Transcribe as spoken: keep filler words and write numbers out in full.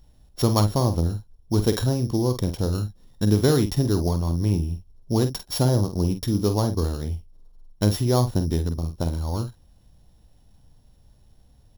So my father, with a kind look at her, and a very tender one on me, went silently to the library, as he often did about that hour.